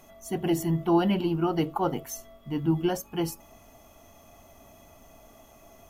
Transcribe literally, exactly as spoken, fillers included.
se presentó en el libro "The Codex" de Douglas Preston.